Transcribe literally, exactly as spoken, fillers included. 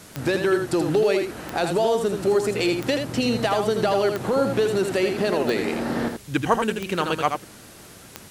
vendor Deloitte, as well as enforcing a fifteen thousand dollars per business day penalty. Department of Economic Opportunity.